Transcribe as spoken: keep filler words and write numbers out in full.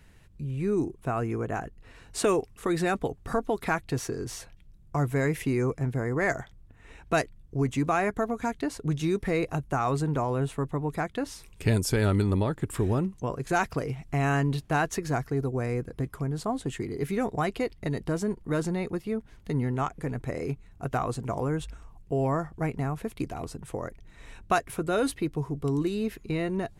you value it at. So, for example, purple cactuses are very few and very rare. But would you buy a purple cactus? Would you pay one thousand dollars for a purple cactus? Can't say I'm in the market for one. Well, exactly. And that's exactly the way that Bitcoin is also treated. If you don't like it and it doesn't resonate with you, then you're not going to pay one thousand dollars or right now fifty thousand dollars for it. But for those people who believe in